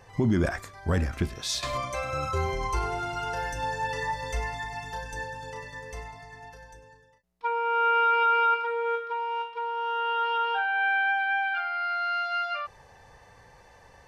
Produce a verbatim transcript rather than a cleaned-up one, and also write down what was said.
We'll be back right after this.